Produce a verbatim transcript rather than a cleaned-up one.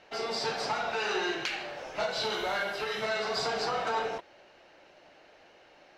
six hundred. That's it, and three thousand six hundred.